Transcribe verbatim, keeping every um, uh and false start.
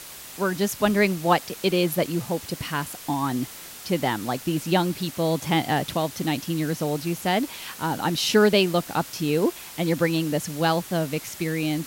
we're just wondering what it is that you hope to pass on to them, like these young people, ten, uh, twelve to nineteen years old, you said. Uh, I'm sure they look up to you, and you're bringing this wealth of experience